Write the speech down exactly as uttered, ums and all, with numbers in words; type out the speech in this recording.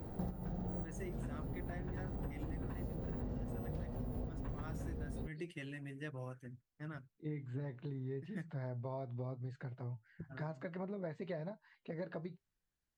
वैसे एग्जाम के टाइम यार खेलने को नहीं मिलता है, ऐसा लगता है कि बस पाँच से दस मिनट ही खेलने मिल जाए बहुत है है ना। एग्जैक्टली exactly, ये चीज तो है, बहुत बहुत मिस करता हूँ। खास हाँ। करके मतलब वैसे क्या है ना कि अगर कभी